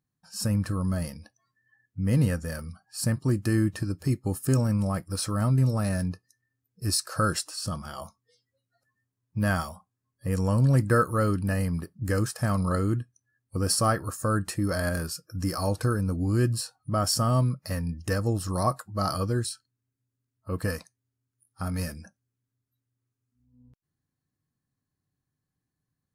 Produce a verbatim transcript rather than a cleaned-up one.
seem to remain, many of them simply due to the people feeling like the surrounding land is cursed somehow. Now, a lonely dirt road named Ghost Town Road, with a site referred to as the Altar in the Woods by some and Devil's Rock by others? Okay, I'm in.